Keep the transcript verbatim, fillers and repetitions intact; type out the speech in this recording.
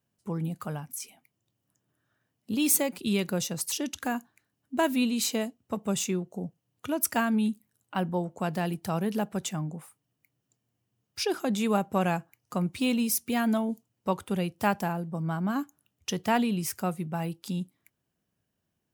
wspólnie kolację. Lisek i jego siostrzyczka bawili się po posiłku klockami albo układali tory dla pociągów. Przychodziła pora kąpieli z pianą, po której tata albo mama czytali Liskowi bajki